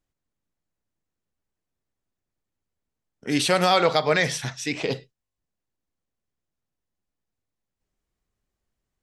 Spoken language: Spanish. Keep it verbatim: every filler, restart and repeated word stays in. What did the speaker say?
Y yo no hablo japonés, así que...